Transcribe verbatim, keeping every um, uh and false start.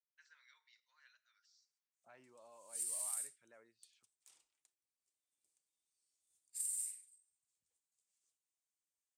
لازم اجاوب اه يا لا بس. ايوه اه ايوه اه عارفها اللعبه دي. شوف